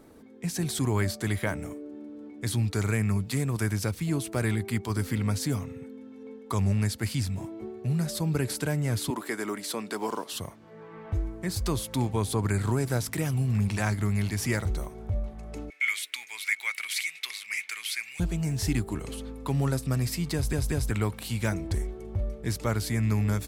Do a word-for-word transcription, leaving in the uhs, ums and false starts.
Es el suroeste lejano. Es un terreno lleno de desafíos para el equipo de filmación. Como un espejismo, una sombra extraña surge del horizonte borroso. Estos tubos sobre ruedas crean un milagro en el desierto. Los tubos de cuatrocientos metros se mueven en círculos como las manecillas de asdesloc gigante, esparciendo una